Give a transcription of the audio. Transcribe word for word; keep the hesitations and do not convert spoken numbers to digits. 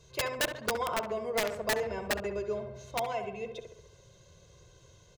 chamber 'ਚ ਦੋਵਾਂ ਆਗੂਆਂ ਨੂੰ ਰਾਜ ਸਭਾ ਦੇ ਮੈਂਬਰ ਦੇ ਵਜੋਂ ਸਹੁੰ ਹੈ ਜਿਹੜੀ